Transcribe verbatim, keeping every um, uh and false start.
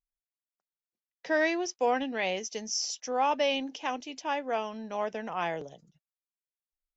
Currie was born and raised in Strabane, County Tyrone, Northern Ireland.